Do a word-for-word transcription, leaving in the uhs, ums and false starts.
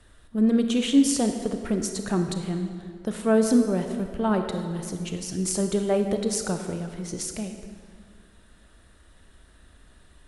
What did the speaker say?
When the magician sent for the prince to come to him, the frozen breath replied to the messengers and so delayed the discovery of his escape.